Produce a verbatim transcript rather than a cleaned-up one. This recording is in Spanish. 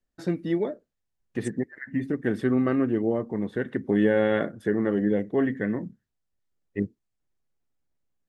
antigua que se tiene registro que el ser humano llegó a conocer que podía ser una bebida alcohólica, ¿no? Eh,